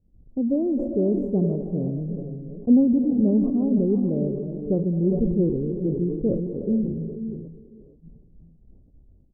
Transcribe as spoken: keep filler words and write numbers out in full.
A very scarce summer came, and they didn't know how they'd live till the new potatoes would be fit for eating.